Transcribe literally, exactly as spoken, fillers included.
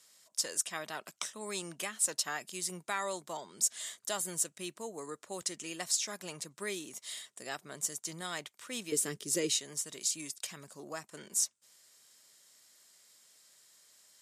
has carried out a chlorine gas attack using barrel bombs. Dozens of people were reportedly left struggling to breathe. The government has denied previous accusations that it's used chemical weapons.